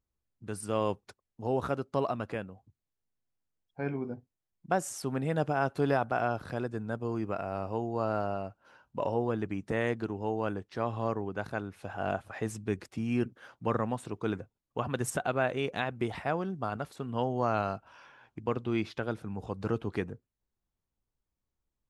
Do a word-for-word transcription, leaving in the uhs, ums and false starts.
بالظبط، وهو خد الطلقة مكانه. حلو ده. بس ومن هنا بقى طلع بقى خالد النبوي بقى هو بقى هو اللي بيتاجر، وهو اللي اتشهر ودخل في ح- في حزب كتير بره مصر وكل ده. واحمد السقا بقى ايه قاعد بيحاول مع نفسه ان هو برضه يشتغل في المخدرات وكده.